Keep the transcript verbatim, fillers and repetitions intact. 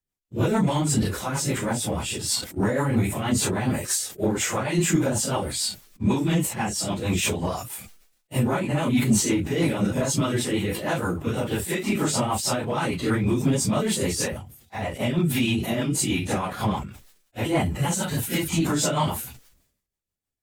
Whether mom's into classic wrist washes, rare and refined ceramics, or tried and true bestsellers, Movement has something she'll love. And right now you can save big on the best Mother's Day gift ever with up to fifty percent off site-wide during Movement's Mother's Day sale at M V M T dot com. Again, that's up to fifty percent off.